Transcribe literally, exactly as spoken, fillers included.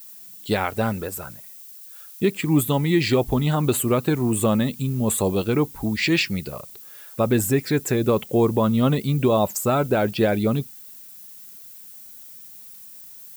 گردن بزنه. یک روزنامه ژاپنی هم به صورت روزانه این مسابقه رو پوشش میداد و به ذکر تعداد قربانیان این دو افسر در جریان